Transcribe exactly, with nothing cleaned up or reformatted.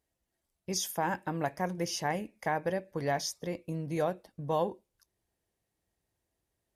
Es fa amb la carn de xai, cabra, pollastre, indiot, bou.